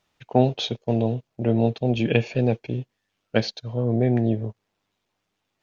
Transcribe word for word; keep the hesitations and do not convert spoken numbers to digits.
Du compte cependant, le montant du F N A P restera au même niveau.